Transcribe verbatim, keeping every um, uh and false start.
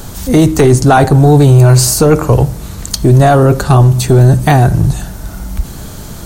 It is like moving in a circle. You never come to an end.